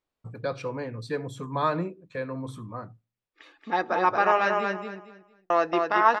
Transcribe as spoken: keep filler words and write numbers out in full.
che piaccia o meno, sia ai musulmani che ai non musulmani. Ma la parola di, parola di pace